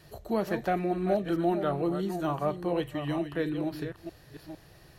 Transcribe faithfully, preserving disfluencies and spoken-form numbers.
Pourquoi cet amendement demande la remise d'un rapport étudiant pleinement cette